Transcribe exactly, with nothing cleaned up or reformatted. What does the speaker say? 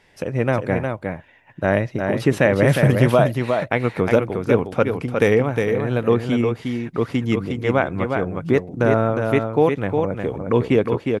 sẽ thế nào sẽ thế cả. nào cả. Đấy thì cũng Đấy chia thì cũng sẻ với chia em sẻ là với như em là vậy. như vậy. Anh là kiểu Anh dân là kiểu cũng dân kiểu cũng thuần kiểu kinh thuần tế kinh mà, thế tế nên mà, là đôi thế nên là khi đôi khi đôi khi đôi nhìn khi những cái nhìn bạn những mà cái kiểu bạn mà mà biết kiểu biết ờ, viết uh, code viết này, hoặc code là này, kiểu hoặc là đôi kiểu khi là đôi kiểu khi